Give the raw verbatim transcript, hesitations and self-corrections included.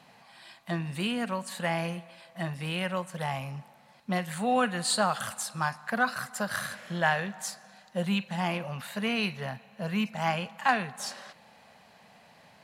Een wereld vrij, een wereld rein. Met woorden zacht, maar krachtig luid, riep hij om vrede, riep hij uit.